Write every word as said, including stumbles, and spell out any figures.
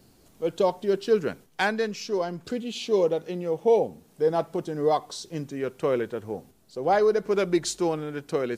Well, talk to your children and ensure, I'm pretty sure that in your home, they're not putting rocks into your toilet at home. So why would they put a big stone in the toilet